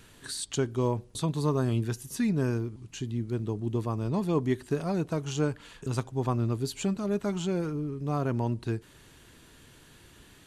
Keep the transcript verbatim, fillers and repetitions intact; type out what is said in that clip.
z czego są to zadania inwestycyjne, czyli będą budowane nowe obiekty, ale także zakupowany nowy sprzęt, ale także na remonty.